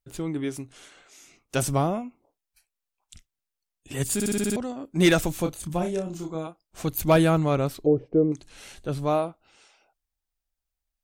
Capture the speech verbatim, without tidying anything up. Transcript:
gewesen. Das war letztes oder? Nee, das war vor zwei Jahren sogar. Vor zwei Jahren war das. Oh, stimmt. Das war